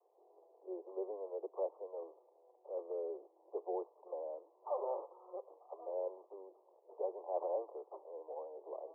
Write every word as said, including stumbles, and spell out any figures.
He's living in the depression of, of a divorced man, a man who doesn't have an anchor anymore in his life.